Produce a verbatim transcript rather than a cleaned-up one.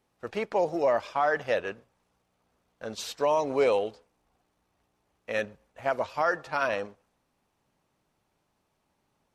For people who are hard-headed and strong-willed and have a hard time